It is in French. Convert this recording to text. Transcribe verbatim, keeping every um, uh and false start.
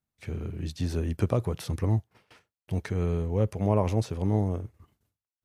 qu'ils se disent il peut pas, quoi, tout simplement. Donc, euh, ouais, pour moi, l'argent, c'est vraiment, euh,